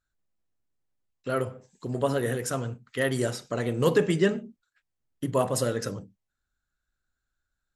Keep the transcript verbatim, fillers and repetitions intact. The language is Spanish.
Claro, ¿cómo pasarías el examen? ¿Qué harías para que no te pillen y puedas pasar el examen?